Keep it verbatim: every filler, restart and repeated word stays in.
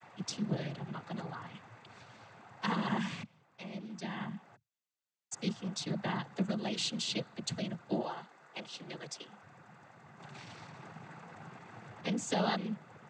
the T word, I'm not going to lie. Uh, and uh, speaking to you about the relationship between awe and humility. And so um,